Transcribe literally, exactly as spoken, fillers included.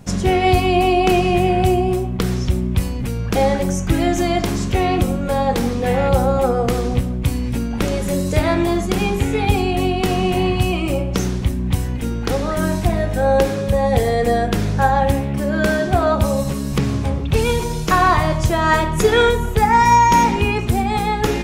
Strings, an exquisite string, I know. He's as damned as he seems. More heaven than a heart could hold. And if I tried to